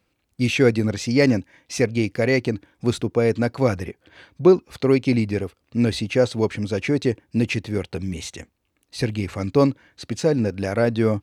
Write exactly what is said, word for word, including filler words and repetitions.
Еще один россиянин, Сергей Корякин, выступает на квадре. Был в тройке лидеров, но сейчас в общем зачете на четвертом месте. Сергей Фонтон, специально для радио